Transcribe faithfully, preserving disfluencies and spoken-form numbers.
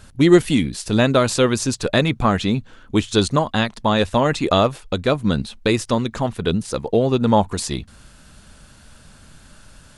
We refuse to lend our services to any party which does not act by authority of a government based on the confidence of all the democracy.